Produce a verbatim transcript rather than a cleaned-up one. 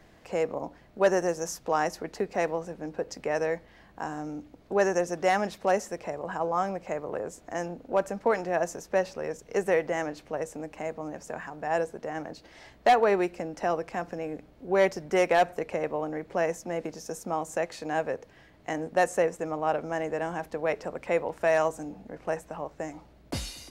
cable, whether there's a splice where two cables have been put together, um, whether there's a damaged place of the cable, how long the cable is. And what's important to us especially is, is there a damaged place in the cable, and if so, how bad is the damage? That way we can tell the company where to dig up the cable and replace maybe just a small section of it. And that saves them a lot of money. They don't have to wait till the cable fails and replace the whole thing.